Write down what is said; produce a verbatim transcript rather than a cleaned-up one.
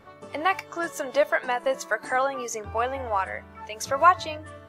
And that concludes some different methods for curling using boiling water. Thanks for watching!